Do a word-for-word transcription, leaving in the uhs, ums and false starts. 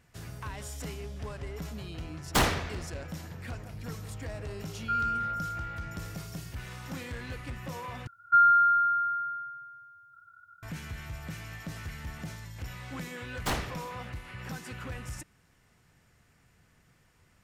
I say what it needs is a cutthroat strategy. We're looking for We're looking for consequences.